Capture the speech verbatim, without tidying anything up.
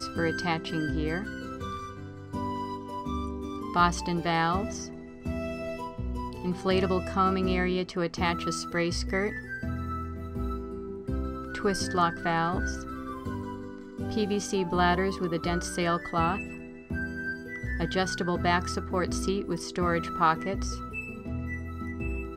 for attaching gear, Boston valves, inflatable combing area to attach a spray skirt, twist lock valves, P V C bladders with a dense sailcloth, adjustable back support seat with storage pockets,